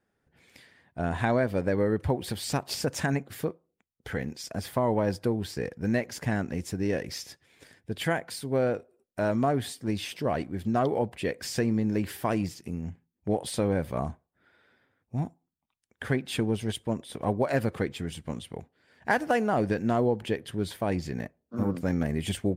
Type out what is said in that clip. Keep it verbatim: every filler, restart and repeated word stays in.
Uh, however, there were reports of such satanic footprints as far away as Dorset, the next county to the east. The tracks were uh, mostly straight, with no objects seemingly phasing whatsoever. What creature was responsible? Or whatever creature was responsible. How do they know that no object was phasing it? Mm. What do they mean? It's just walking